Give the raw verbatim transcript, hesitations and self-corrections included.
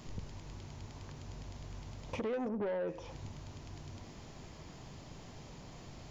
Хрен знает.